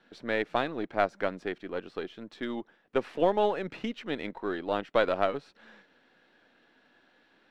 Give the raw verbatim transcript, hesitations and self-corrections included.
may finally pass gun safety legislation, to the formal impeachment inquiry launched by the House.